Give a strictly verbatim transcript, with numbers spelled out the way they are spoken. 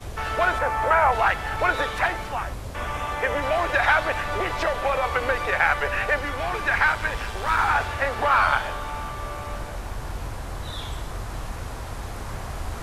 What does it smell like? What does it taste like? If you want it to happen, get your butt up and make it happen. If you want it to happen, rise and grind.